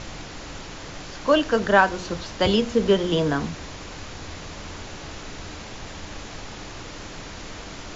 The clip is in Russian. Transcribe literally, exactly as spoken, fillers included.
Сколько градусов в столице Берлина?